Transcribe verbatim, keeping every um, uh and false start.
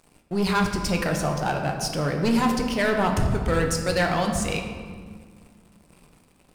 we have to take ourselves out of that story. We have to care about the birds for their own sake.